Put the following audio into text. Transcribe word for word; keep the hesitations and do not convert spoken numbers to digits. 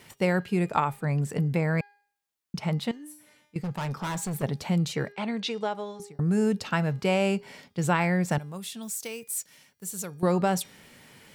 therapeutic offerings in varying intentions. You can find classes that attend to your energy levels, your mood, time of day, desires, and emotional states. This is a robust